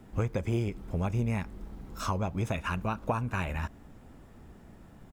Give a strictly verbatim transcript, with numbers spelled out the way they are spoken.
เฮ้ยแต่พี่ผมว่าที่เนี่ยเขาแบบวิสัยทัศน์ว่ากว้างไกลนะ